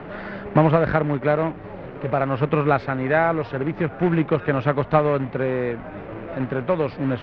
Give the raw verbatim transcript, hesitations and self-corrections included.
Vamos a dejar muy claro que para nosotros la sanidad, los servicios públicos que nos ha costado entre, entre todos un esfuerzo,